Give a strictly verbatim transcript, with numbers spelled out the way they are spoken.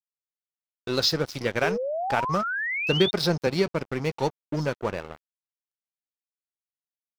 La seva filla gran, Carme, també presentaria per primer cop una aquarel·la.